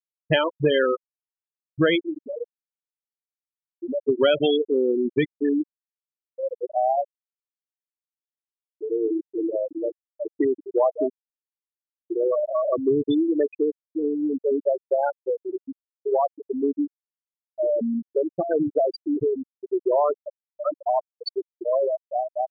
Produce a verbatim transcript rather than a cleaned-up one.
count their great results, to revel in victory. I choose to watch it, you know, a movie to make sure it's clean and things like that. So if you watch the movie, um, sometimes I see him in the yard, I'm off the yard like that.